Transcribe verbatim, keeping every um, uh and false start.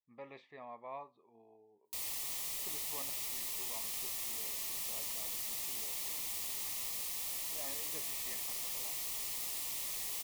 نبلش فيها مع بعض، وكل أسبوع نحكي شو عم نشوف فيها وشو صار بعد فيها، يعني إذا في شي ينحكى طبعا.